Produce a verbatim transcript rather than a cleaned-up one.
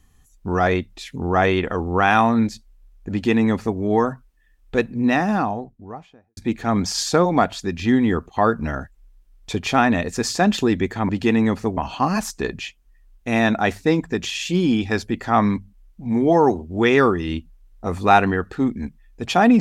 right, right around the beginning of the war. But now Russia has become so much the junior partner to China. It's essentially become the beginning of the war hostage. And I think that Xi has become more wary of Vladimir Putin. The Chinese